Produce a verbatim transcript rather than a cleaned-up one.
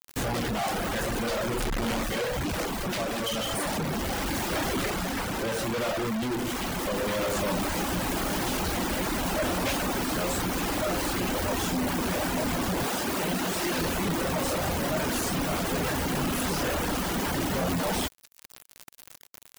Peço liberar o Nil para a oração.